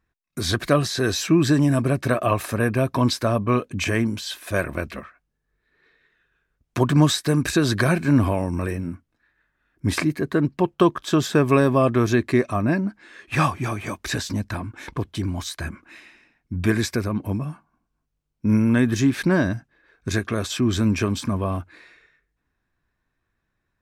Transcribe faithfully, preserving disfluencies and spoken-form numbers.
Zeptal se Susanina bratra Alfreda konstábl James Fairweather. Pod mostem přes Gardenhall, Lynn. Myslíte ten potok, co se vlévá do řeky Annen? Jo, jo, jo, přesně tam, pod tím mostem. Byli jste tam oba? Nejdřív ne, řekla Susan Johnsonová.